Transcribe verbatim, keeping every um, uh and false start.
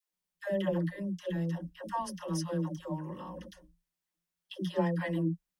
Pöydällä kynttilöitä ja taustalla soivat joululaulut. Ikiaikainen